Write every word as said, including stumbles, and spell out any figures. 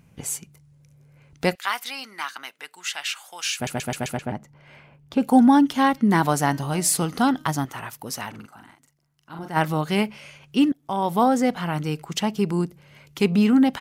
رسید. به قدر این نغمه به گوشش خوش شد که گمان کرد نوازنده های سلطان از آن طرف گذر می کنند. اما در واقع این آواز پرنده کوچکی بود که بیرون